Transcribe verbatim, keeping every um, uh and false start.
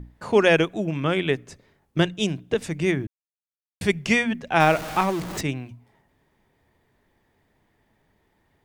människor är det omöjligt, men inte för Gud. För Gud är allting